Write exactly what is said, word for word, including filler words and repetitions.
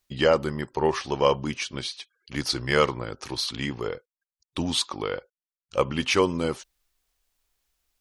ядами прошлого обычность, лицемерная, трусливая, тусклая, облеченная в